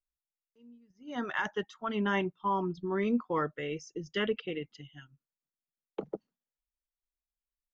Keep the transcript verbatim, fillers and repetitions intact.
A museum at the Twenty-Nine Palms Marine Corps Base is dedicated to him.